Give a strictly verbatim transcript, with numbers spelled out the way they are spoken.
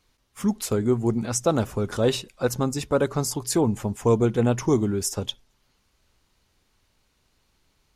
Flugzeuge wurden erst dann erfolgreich, als man sich bei der Konstruktion vom Vorbild der Natur gelöst hat.